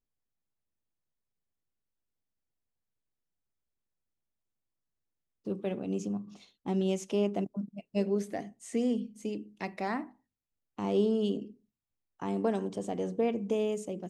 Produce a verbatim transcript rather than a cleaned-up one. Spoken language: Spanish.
Súper buenísimo. A mí es que también me me gusta. Sí, sí, acá hay, hay, bueno, muchas áreas verdes, hay